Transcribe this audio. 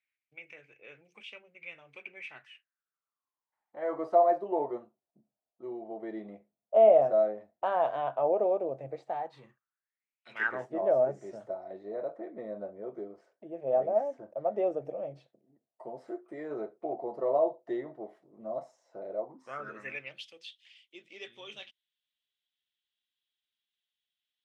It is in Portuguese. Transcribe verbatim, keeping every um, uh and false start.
Me entende? Eu não curtia muito ninguém, não. Todos meio chatos. É, eu gostava mais do Logan, do Wolverine. É. Sabe? A, a, a Ororo, a Tempestade. Maravilhosa. A Tempestade era tremenda, meu Deus. E ela é uma deusa, literalmente. Com certeza. Pô, controlar o tempo, nossa, era algo insano. Os elementos todos. E, e depois, naquele